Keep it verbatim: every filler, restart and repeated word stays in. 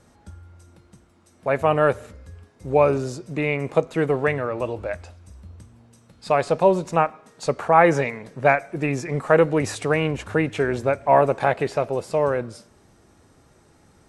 Life on Earth was being put through the ringer a little bit. So I suppose it's not surprising that these incredibly strange creatures that are the Pachycephalosaurids